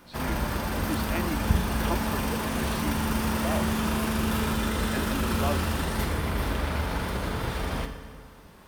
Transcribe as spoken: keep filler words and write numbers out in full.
So if there's any comfort that we receive from love, and, and the love